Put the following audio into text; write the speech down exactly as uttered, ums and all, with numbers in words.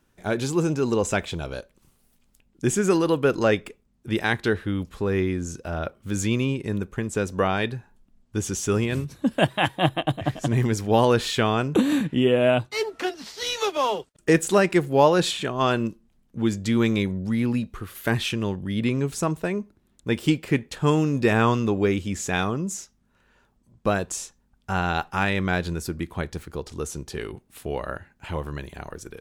I just listened to a little section of it. This is a little bit like the actor who plays uh, Vizzini in The Princess Bride, the Sicilian. His name is Wallace Shawn. Yeah. Inconceivable! It's like if Wallace Shawn was doing a really professional reading of something. Like, he could tone down the way he sounds, but uh, I imagine this would be quite difficult to listen to for however many hours it is.